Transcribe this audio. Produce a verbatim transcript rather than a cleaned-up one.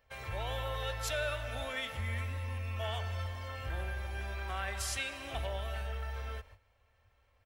我將會遠望無涯星海。